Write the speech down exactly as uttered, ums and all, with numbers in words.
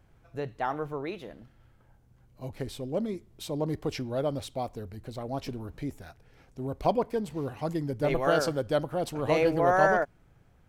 the downriver region. Okay, so let me so let me put you right on the spot there, because I want you to repeat that. The Republicans were hugging the Democrats, and the Democrats were they hugging were. the Republicans?